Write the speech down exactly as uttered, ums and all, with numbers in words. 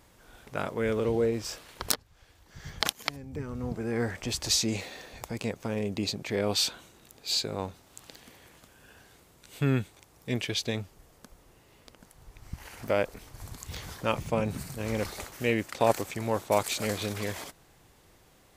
that way a little ways and down over there just to see if I can't find any decent trails. So, hmm, interesting, but not fun. I'm gonna maybe plop a few more fox snares in here.